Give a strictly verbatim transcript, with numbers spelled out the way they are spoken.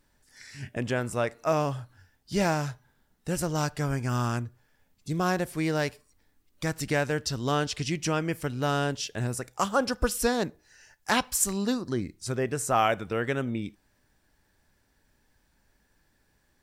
And Jen's like, oh, yeah, there's a lot going on. Do you mind if we like get together to lunch? Could you join me for lunch? And I was like, a hundred percent. Absolutely. So they decide that they're going to meet